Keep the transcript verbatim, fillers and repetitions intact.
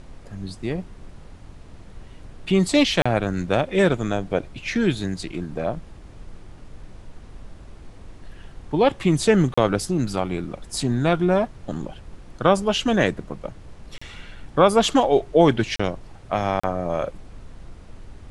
Təmizləyək. Pinçen şəhərində eradan əvvəl iki yüzüncü ildə bunlar Pinçen müqaviləsini imzalayırlar. Çinlərlə onlar. Razılaşma nə idi burada? Razılaşma o, oydu ki, ə,